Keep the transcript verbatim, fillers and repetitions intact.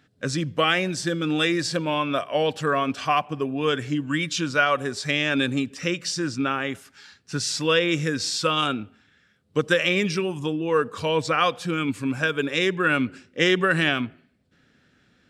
As he binds him and lays him on the altar on top of the wood, he reaches out his hand and he takes his knife to slay his son. But the angel of the Lord calls out to him from heaven, Abraham, Abraham.